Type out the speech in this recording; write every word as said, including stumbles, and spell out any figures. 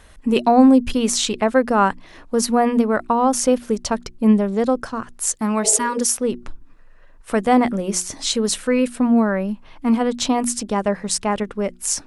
The only peace she ever got was when they were all safely tucked in their little cots and were sound asleep. For then, at least, she was free from worry and had a chance to gather her scattered wits.